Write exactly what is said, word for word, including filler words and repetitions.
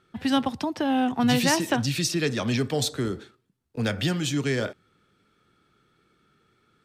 Plus importante euh, en Alsace ? Difficile, difficile à dire, mais je pense qu'on a bien mesuré